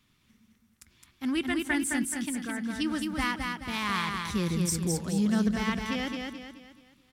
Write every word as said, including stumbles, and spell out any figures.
And we'd been, and we'd friends, been friends since kindergarten. kindergarten. He was, he was that, that bad kid in school. You know the bad kid?